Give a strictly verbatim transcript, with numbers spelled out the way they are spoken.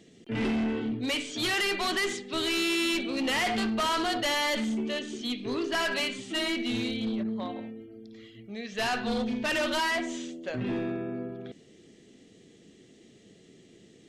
Messieurs les beaux esprits, vous n'êtes pas modestes si vous avez séduit. Oh, nous avons fait le reste.